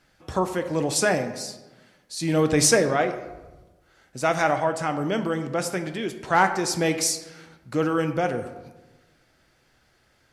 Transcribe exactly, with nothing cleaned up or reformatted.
perfect little sayings. So you know what they say, right? As I've had a hard time remembering, the best thing to do is practice makes gooder and better.